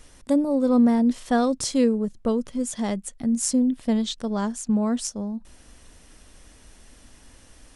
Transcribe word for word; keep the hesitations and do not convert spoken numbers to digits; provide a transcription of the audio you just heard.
Then the little man fell to with both his heads and soon finished the last morsel.